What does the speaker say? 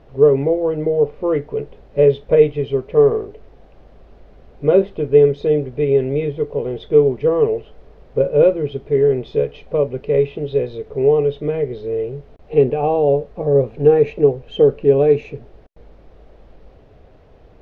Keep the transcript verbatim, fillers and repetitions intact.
grow more and more frequent as pages are turned. Most of them seem to be in musical and school journals, but others appear in such publications as the Kiwanis Magazine, and all are of national circulation.